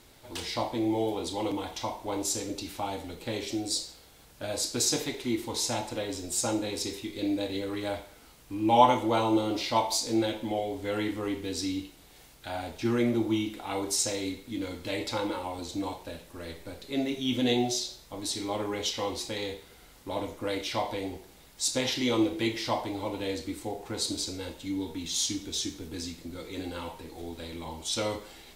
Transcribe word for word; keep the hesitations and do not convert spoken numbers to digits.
The shopping mall is one of my top one seventy-five locations, uh, specifically for Saturdays and Sundays if you're in that area. A lot of well-known shops in that mall, very, very busy. Uh, during the week, I would say, you know, daytime hours, not that great. But in the evenings, obviously a lot of restaurants there, a lot of great shopping, especially on the big shopping holidays before Christmas and that, you will be super, super busy. You can go in and out there all day long. So